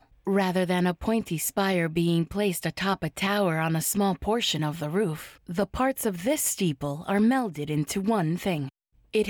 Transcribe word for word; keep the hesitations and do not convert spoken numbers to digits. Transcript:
Rather than a pointy spire being placed atop a tower on a small portion of the roof, the parts of this steeple are melded into one thing. It